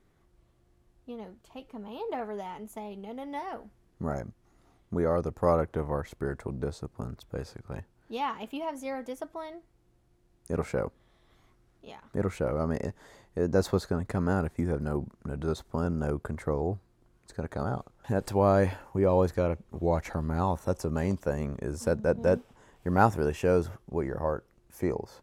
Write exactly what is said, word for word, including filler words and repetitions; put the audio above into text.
you know, take command over that and say, no, no, no. Right. We are the product of our spiritual disciplines, basically. Yeah. If you have zero discipline, it'll show. Yeah. It'll show. I mean, it, it, that's what's going to come out if you have no, no discipline, no control. It's going to come out. That's why we always got to watch our mouth. That's the main thing, is that, mm-hmm. that, that your mouth really shows what your heart feels.